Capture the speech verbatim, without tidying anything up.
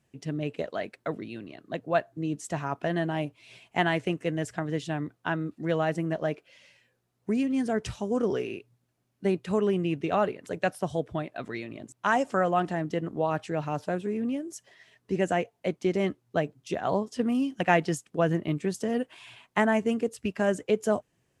to make it like a reunion? Like what needs to happen? And I, and I think in this conversation, I'm, I'm realizing that like reunions are totally, they totally need the audience. Like that's the whole point of reunions. I, for a long time, didn't watch Real Housewives reunions because I, it didn't like gel to me. Like I just wasn't interested. And I think it's because it's a